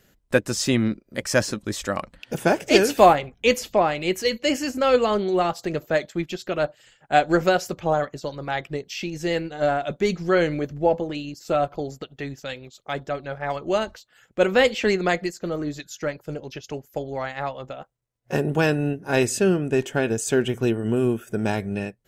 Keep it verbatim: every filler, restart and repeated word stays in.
that does seem excessively strong. Effective. It's fine. It's fine. It's it, This is no long-lasting effect. We've just got to uh, reverse the polarities on the magnet. She's in uh, a big room with wobbly circles that do things. I don't know how it works, but eventually the magnet's going to lose its strength and it'll just all fall right out of her. And when, I assume, they try to surgically remove the magnet,